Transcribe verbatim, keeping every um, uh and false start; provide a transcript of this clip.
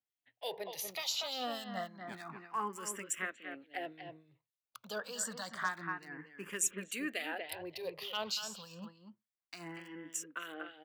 open discussion and you know all of those things happening. Um, there is a dichotomy there because we do that and we do it consciously, and uh,